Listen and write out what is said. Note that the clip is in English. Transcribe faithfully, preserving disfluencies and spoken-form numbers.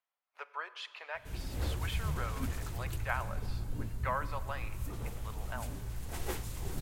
The bridge connects Swisher Road in Lake Dallas with Garza Lane in Little Elm.